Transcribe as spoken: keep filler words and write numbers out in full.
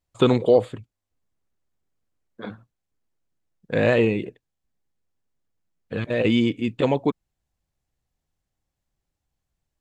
Tá num cofre. É, e, é, e, e tem uma